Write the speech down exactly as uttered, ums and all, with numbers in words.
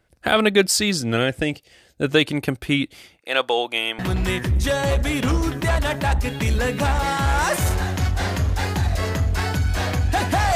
having a good season, and I think that they can compete in a bowl game.